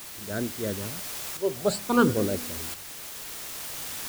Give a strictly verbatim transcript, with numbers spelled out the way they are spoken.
ध्यान किया जाए वो मुस्तनद होना चाहिए।